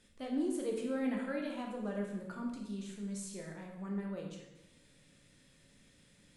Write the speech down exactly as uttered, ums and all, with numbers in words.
That means that if you are in a hurry to have the letter from the Comte de Guiche for Monsieur, I have won my wager.